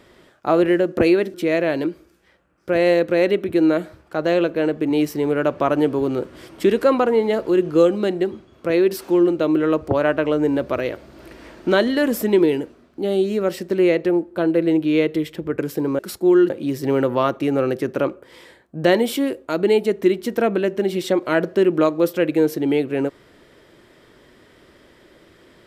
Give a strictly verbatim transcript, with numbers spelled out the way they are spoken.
അവരുടെ പ്രൈവറ്റ് ചേരാനും പ്രേ പ്രേരിപ്പിക്കുന്ന കഥകളൊക്കെയാണ് പിന്നെ ഈ സിനിമയിലൂടെ പറഞ്ഞു പോകുന്നത്. ചുരുക്കം പറഞ്ഞു കഴിഞ്ഞാൽ ഒരു ഗവൺമെൻറ്റും പ്രൈവറ്റ് സ്കൂളിലും തമ്മിലുള്ള പോരാട്ടങ്ങളെന്ന് തന്നെ പറയാം. നല്ലൊരു സിനിമയാണ്. ഞാൻ ഈ വർഷത്തിൽ ഏറ്റവും കണ്ടതിൽ എനിക്ക് ഏറ്റവും ഇഷ്ടപ്പെട്ടൊരു സിനിമ സ്കൂളിൽ ഈ സിനിമയാണ് വാത്തി എന്ന് പറയുന്ന ചിത്രം. ധനുഷ് അഭിനയിച്ച തിരുച്ചിത്ര ബലത്തിന് ശേഷം അടുത്തൊരു ബ്ലോക്ക് ബസ്റ്റർ അടിക്കുന്ന സിനിമയൊക്കെയാണ്.